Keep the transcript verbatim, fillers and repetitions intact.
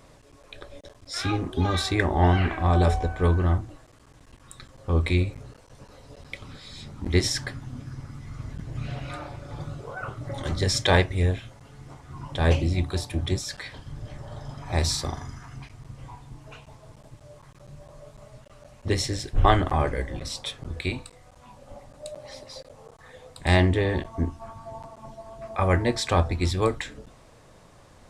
See, now see on all of the program. Okay, disk, just type here, type is equals to disk as on. This is unordered list. Okay, and uh, our next topic is what?